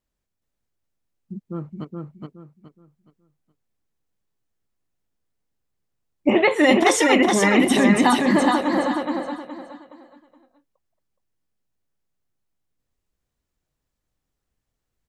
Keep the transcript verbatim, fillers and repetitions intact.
うんうんうんうんうんうんうんですね。多趣味ですね。めちゃめちゃ。